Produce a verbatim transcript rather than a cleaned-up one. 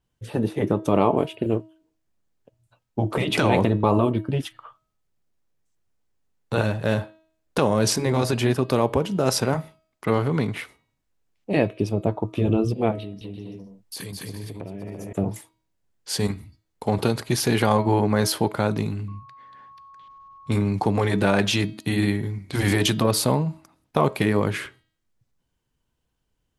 É direito autoral? Acho que não. O crítico, né? Aquele Então, balão de crítico. é, é. Então, esse negócio de direito autoral pode dar, será? Provavelmente. É, porque você vai estar copiando as imagens de... Sim, sim, sim. Então, Sim. Contanto que seja algo mais focado em, em comunidade e viver de doação, tá ok, eu acho.